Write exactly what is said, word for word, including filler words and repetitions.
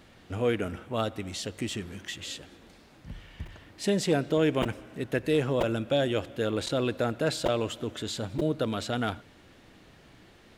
hoidon vaativissa kysymyksissä. Sen sijaan toivon, että T H L:n pääjohtajalle sallitaan tässä alustuksessa muutama sana